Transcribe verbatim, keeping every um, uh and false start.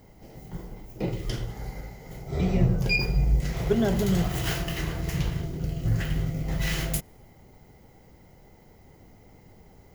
Iya, benar benar.